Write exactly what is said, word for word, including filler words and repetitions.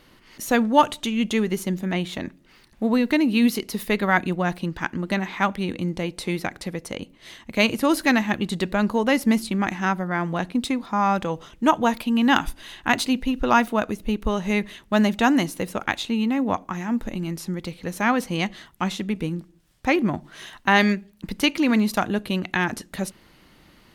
So what do you do with this information? Well, we're going to use it to figure out your working pattern. We're going to help you in day two's activity. Okay, it's also going to help you to debunk all those myths you might have around working too hard or not working enough. Actually, people, I've worked with people who, when they've done this, they've thought, actually, you know what? I am putting in some ridiculous hours here. I should be being paid more. Um, particularly when you start looking at customers.